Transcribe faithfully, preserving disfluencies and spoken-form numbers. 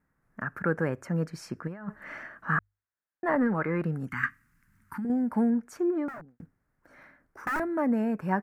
앞으로도 애청해 주시고요. 아, 나는 월요일입니다. 공공칠육 구 년 만에 대학